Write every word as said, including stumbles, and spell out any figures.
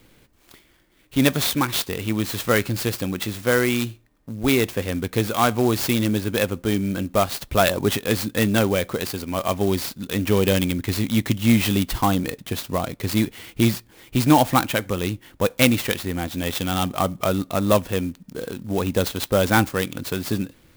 he never smashed it. He was just very consistent, which is very weird for him because I've always seen him as a bit of a boom and bust player, which is in no way a criticism. I've always enjoyed owning him because you could usually time it just right because he he's he's not a flat track bully by any stretch of the imagination, and I I I, I love him uh, what he does for Spurs and for England. So this isn't